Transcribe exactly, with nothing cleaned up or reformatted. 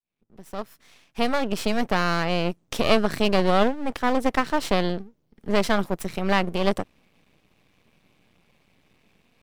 בסוף הם מרגישים את הכאב הכי גדול, נקרא לזה ככה, של זה שאנחנו צריכים להגדיל את